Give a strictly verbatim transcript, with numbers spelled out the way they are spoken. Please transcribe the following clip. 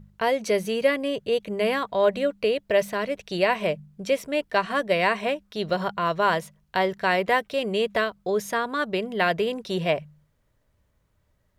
Al Jazeera ने एक नया ऑडियो टेप प्रसारित किया है जिसमें कहा गया है कि वह आवाज़ अल कायदा के नेता ओसामा बिन लादेन की है।